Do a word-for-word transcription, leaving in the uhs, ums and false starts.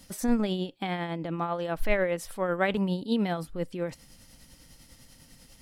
Sun Lee and Amalia Ferris for writing me emails with your